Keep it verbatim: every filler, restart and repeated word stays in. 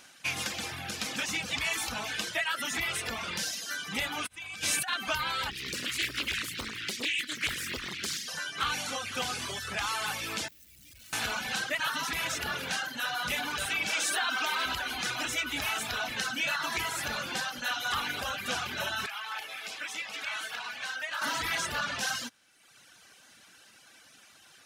Dožití miesto, teraz už vieš to. Nemusíš sa báť. Dožití miesto, nejdu gesto. Ako toľkokrát. Teraz už vieš to. Nemusíš sa báť. Držím ti miesto, nie je to gesto. Ako toľkokrát. Držím ti miesto, teraz už vieš to.